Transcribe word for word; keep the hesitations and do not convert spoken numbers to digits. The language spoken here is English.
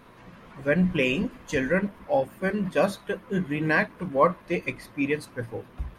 When playing, children often just reenact what they experienced before.